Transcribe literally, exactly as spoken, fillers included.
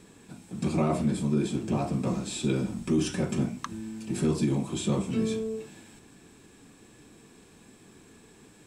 De begrafenis van deze platenbaas uh, Bruce Kaplan, die veel te jong gestorven is.